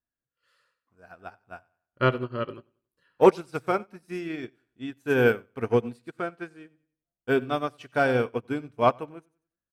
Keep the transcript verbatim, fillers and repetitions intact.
Да, да, да. Гарно, гарно. Отже, це фентезі, і це пригодницьке фентезі. На нас чекає один-два томи.